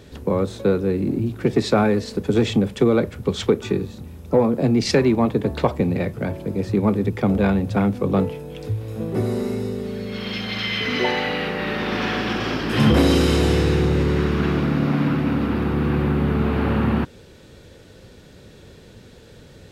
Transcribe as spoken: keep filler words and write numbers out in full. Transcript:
Was uh, the, he criticised the position of two electrical switches. Oh, and he said he wanted a clock in the aircraft. I guess he wanted to come down in time for lunch.